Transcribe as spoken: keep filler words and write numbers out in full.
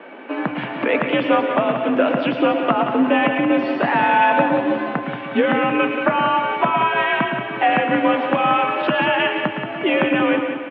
Pick yourself up and dust yourself off and back in the saddle. You're on the front line, everyone's watching, you know it.